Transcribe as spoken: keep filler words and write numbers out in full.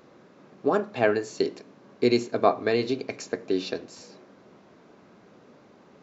one parent said IT is about managing expectations